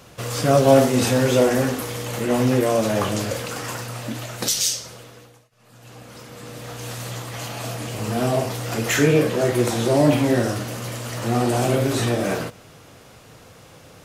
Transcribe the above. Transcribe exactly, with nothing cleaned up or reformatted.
See how long these hairs are here? We don't need all that here. So now I treat it like it's his own hair, drawn out of his head.